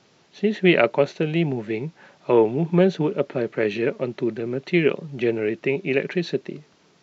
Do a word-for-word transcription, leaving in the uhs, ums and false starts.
since we are constantly moving our movements would apply pressure onto the material generating electricity